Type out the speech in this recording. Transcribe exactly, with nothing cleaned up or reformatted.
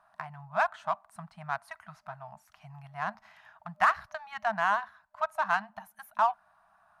einem Workshop zum Thema Zyklusbalance kennengelernt und dachte mir danach kurzerhand, das ist auch